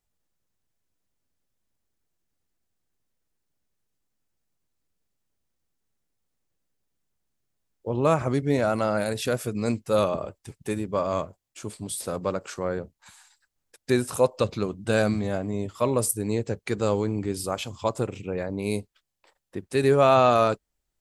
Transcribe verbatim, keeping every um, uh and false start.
والله يا حبيبي، انا يعني شايف ان انت تبتدي بقى تشوف مستقبلك شوية، تبتدي تخطط لقدام. يعني خلص دنيتك كده وانجز عشان خاطر يعني ايه، تبتدي بقى